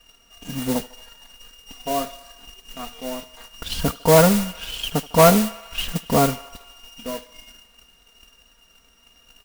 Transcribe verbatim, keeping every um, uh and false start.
Bokor, sakor, sekor, sekor, sekor. Dok.